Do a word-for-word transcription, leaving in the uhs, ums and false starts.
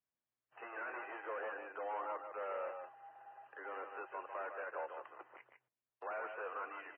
King, I need you to go ahead and go on up. Uh, you're going to assist on the fire attack also. Ladder seven, I need you.